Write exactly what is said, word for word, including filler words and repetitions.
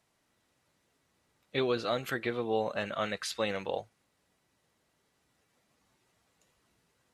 It was unforgivable and unexplainable.